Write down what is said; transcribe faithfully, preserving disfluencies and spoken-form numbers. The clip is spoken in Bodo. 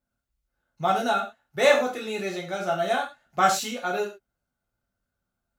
मानोना बे हटेलनि रेजेंगा जानाया बासि आरो